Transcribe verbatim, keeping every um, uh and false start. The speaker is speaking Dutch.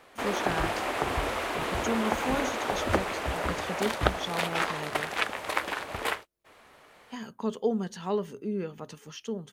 Dus daar. Toen we voor het respect het gedicht nog zou mogen hebben. Ja, kortom, het halve uur wat ervoor stond,